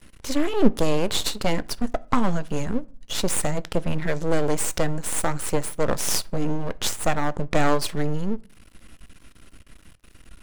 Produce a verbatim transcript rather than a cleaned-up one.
"Did I engage to dance with all of you?" she said, giving her lily stem the sauciest little swing which set all the bells ringing.